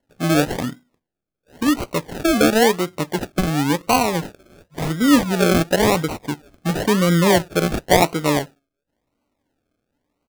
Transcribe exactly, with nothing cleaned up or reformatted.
летом. Птичка всюду радуется кустами металась, взвизгивала от радости, машина нос раскатывала.